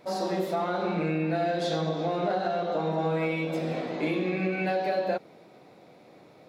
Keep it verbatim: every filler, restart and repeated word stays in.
اصرف عنا شر ما قضيت إنك